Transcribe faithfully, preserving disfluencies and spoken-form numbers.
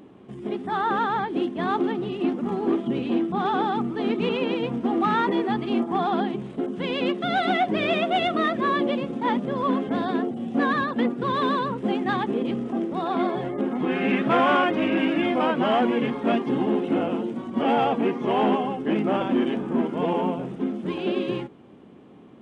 Цветали яблони и груши, поплыли туманы над рекой. Выходила на берег Катюша, на высокой, на берег крутой. Выходила на берег Катюша, на высокой, на берег крутой.